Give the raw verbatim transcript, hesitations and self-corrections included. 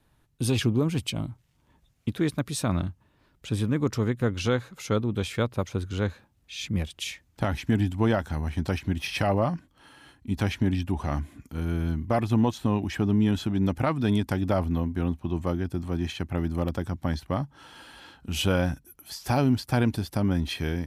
ze źródłem życia. I tu jest napisane, przez jednego człowieka grzech wszedł do świata, przez grzech śmierć. Tak, śmierć dwojaka, właśnie ta śmierć ciała i ta śmierć ducha. Yy, bardzo mocno uświadomiłem sobie naprawdę nie tak dawno, biorąc pod uwagę te dwadzieścia, prawie dwa lata kapłaństwa, że w całym Starym Testamencie